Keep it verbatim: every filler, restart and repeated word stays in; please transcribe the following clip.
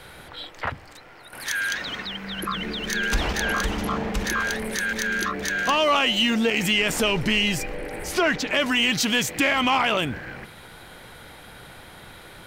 All right, you lazy S O Bs! Search every inch of this damn island!